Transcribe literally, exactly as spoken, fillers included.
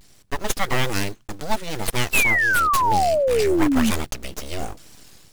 But Mister Darling, oblivion is not so easy to me as you represent it to be to you.